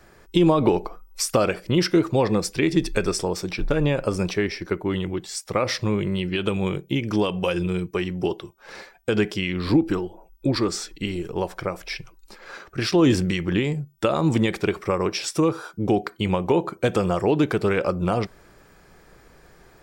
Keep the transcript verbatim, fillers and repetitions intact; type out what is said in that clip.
Имагог. В старых книжках можно встретить это словосочетание, означающее какую-нибудь страшную, неведомую и глобальную поеботу. Эдакий жупел, ужас и лавкрафтщина. Пришло из Библии, там в некоторых пророчествах Гог и Магог – это народы, которые однажды